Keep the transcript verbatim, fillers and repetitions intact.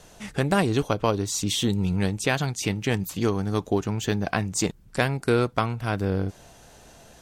可能大家也是怀抱着息事宁人，加上前阵子又有那个国中生的案件，干哥帮他的